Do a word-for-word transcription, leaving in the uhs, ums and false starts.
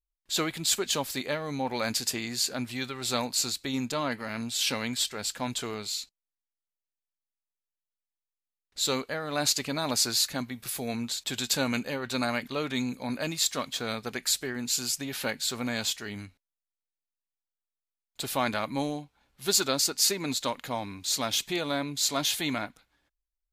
So we can switch off the aero model entities and view the results as bean diagrams showing stress contours. So aeroelastic analysis can be performed to determine aerodynamic loading on any structure that experiences the effects of an airstream. To find out more, visit us at siemens dot com slash P L M slash F E M A P